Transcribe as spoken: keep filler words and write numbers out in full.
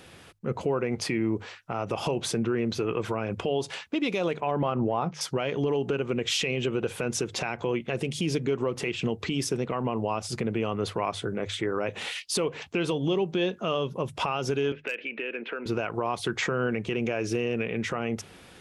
according to uh, the hopes and dreams of, of Ryan Poles. Maybe a guy like Armon Watts, right? A little bit of an exchange of a defensive tackle. I think he's a good rotational piece. I think Armon Watts is going to be on this roster next year, right? So there's a little bit of, of positive that he did in terms of that roster churn and getting guys in and trying to